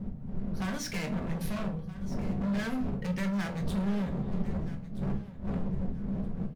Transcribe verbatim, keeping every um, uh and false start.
redskaber, man får med den her metode.